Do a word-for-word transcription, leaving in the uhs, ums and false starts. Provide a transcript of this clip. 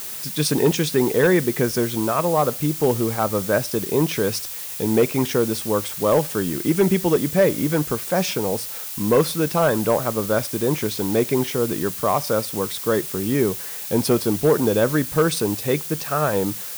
It's just an interesting area because there's not a lot of people who have a vested interest in making sure this works well for you. Even people that you pay, even professionals, most of the time don't have a vested interest in making sure that your process works great for you. And so it's important that every person take the time